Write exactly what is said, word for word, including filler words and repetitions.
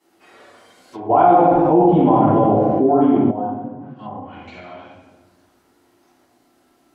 The wild Pokemon are level forty-one. Oh my god.